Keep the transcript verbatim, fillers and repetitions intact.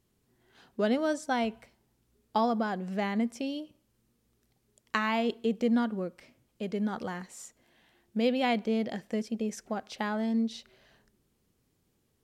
When it was like all about vanity, I it did not work. It did not last. Maybe I did a thirty day squat challenge